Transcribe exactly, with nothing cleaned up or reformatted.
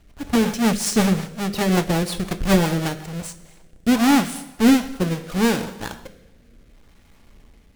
But my dear sir, returned the ghost with apparent reluctance, it is awfully cold up